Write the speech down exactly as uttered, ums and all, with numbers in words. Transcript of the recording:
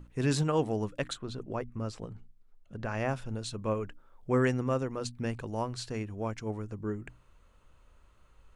It is an oval of exquisite white muslin, a diaphanous abode wherein the mother must make a long stay to watch over the brood.